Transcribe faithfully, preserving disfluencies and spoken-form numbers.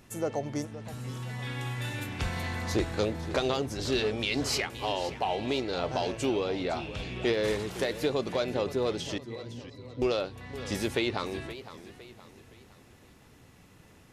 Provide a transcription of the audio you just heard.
的工兵。是，刚刚刚只是勉强哦，保命啊，保住而已啊。因为在最后的关头，最后的时出了几只飞膛。